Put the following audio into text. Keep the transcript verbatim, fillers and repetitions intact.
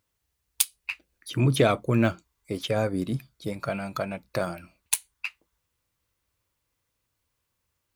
Kimu kyakuna ekyabiri kyenkanankana ttaano.